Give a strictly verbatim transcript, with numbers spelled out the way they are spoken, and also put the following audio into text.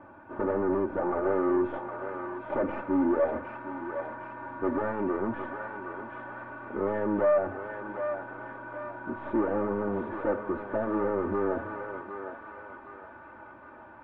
put underneath on the waves, catch the, uh, the grindings. And uh, let's see, I'm going to set this battery over here.